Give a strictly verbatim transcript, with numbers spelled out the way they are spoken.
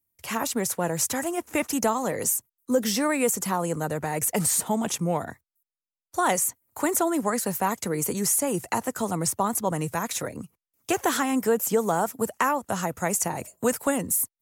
cashmere sweater starting at fifty dollars, luxurious Italian leather bags, and so much more. Plus, Quince only works with factories that use safe, ethical, and responsible manufacturing. Get the high-end goods you'll love without the high price tag with Quince.